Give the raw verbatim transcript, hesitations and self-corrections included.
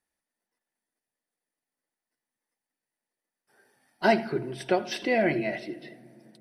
I couldn't stop staring at it.